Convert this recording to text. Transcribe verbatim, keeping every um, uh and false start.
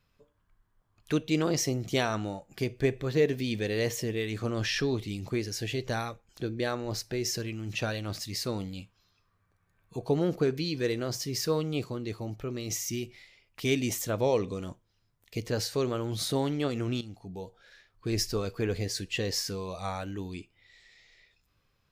tutti noi sentiamo che per poter vivere ed essere riconosciuti in questa società dobbiamo spesso rinunciare ai nostri sogni, o comunque vivere i nostri sogni con dei compromessi che li stravolgono, che trasformano un sogno in un incubo. Questo è quello che è successo a lui.